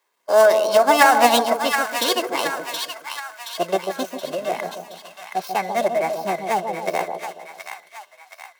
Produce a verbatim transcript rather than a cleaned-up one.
Och jag har ju aldrig ringt och fiskskridit mig. Jag blev fiskelurad. Jag kände det började snurra i huvudet.